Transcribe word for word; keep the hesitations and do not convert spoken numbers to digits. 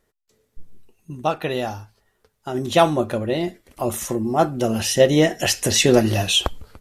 Va crear, amb Jaume Cabré, el format de la sèrie Estació d'enllaç.